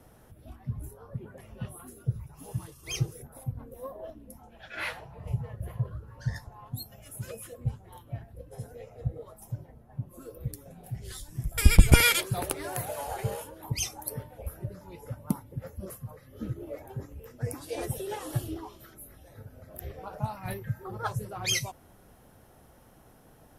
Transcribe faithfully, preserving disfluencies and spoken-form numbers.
他还，他到现在还没报。